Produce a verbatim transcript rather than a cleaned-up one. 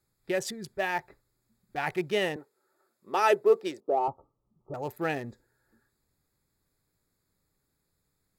Guess who's back? Back again. My bookie's back. Tell a friend.